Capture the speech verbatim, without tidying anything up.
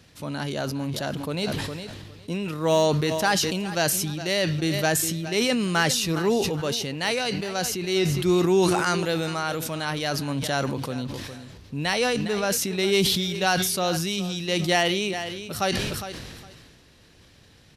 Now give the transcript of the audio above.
نهی از منکر کنید، این رابطش، این وسیله به وسیله مشروع باشه. نیایید به وسیله دروغ امر به معروف و نهی از منکر بکنید. نیایید به وسیله حیلت سازی، حیله‌گری بخواید